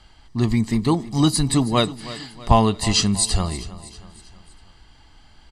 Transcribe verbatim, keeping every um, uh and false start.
living thing. Don't listen to what politicians tell you.